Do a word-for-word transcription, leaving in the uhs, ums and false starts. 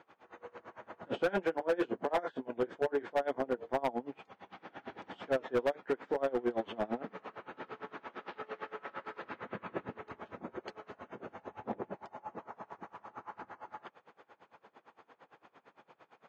This engine weighs approximately forty-five hundred pounds. It's got the electric flywheels on it.